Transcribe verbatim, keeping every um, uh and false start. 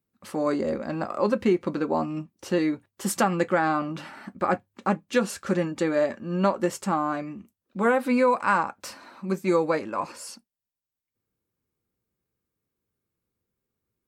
for you, and other people be the one to to stand the ground. But I, I just couldn't do it, not this time. Wherever you're at with your weight loss,